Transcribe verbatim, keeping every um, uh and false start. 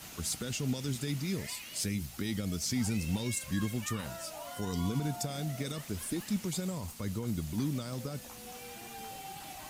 for special Mother's Day deals. Save big on the season's most beautiful trends. For a limited time, get up to fifty percent off by going to Blue Nile dot com.